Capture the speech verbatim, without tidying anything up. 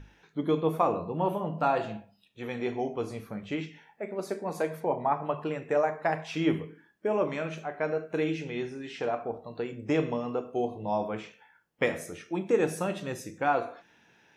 do que eu estou falando. Uma vantagem de vender roupas infantis é que você consegue formar uma clientela cativa, pelo menos a cada três meses, e tirar, portanto, aí demanda por novas peças. O interessante nesse caso